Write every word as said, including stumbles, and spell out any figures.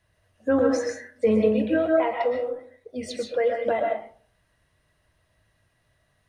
Thus, the individual atom is replaced by